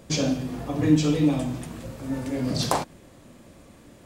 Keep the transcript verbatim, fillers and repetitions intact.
அப்படின்னு சொல்லி நான்